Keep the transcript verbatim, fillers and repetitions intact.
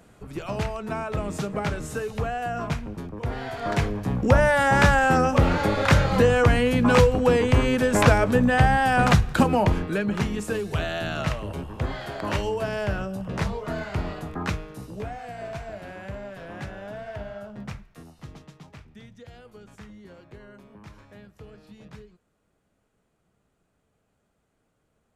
If you're all night long, somebody say, well, well, there ain't no way to stop me now. Come on, let me hear you say, well, oh well. Well, did you ever see a girl and thought she didn't?